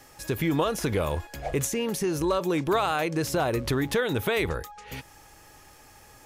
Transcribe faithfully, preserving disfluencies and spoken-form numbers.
Just a few months ago, it seems his lovely bride decided to return the favor.